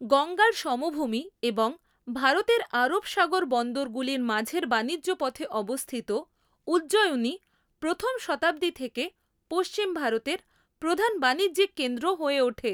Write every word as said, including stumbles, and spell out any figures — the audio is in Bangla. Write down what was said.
গঙ্গার সমভূমি এবং ভারতের আরব সাগর বন্দরগুলির মাঝের বাণিজ্যপথে অবস্থিত, উজ্জয়িনী প্রথম শতাব্দী থেকে পশ্চিম ভারতের প্রধান বাণিজ্যিক কেন্দ্র হয়ে ওঠে।